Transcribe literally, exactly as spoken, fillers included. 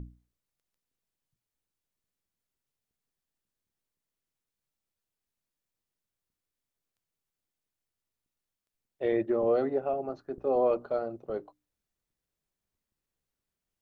Eh, yo he viajado más que todo acá dentro de